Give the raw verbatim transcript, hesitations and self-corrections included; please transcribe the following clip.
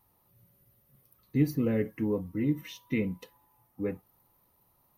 This led to a brief stint with